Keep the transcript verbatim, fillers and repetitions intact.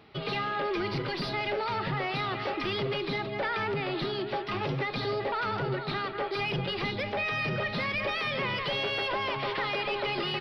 क्या मुझको शर्मो हया दिल में दबता नहीं, ऐसा तूफान उठा लड़की हद से गुजरने लगी है, हर गली